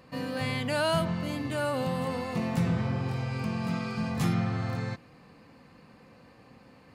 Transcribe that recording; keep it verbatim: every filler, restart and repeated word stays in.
An open door.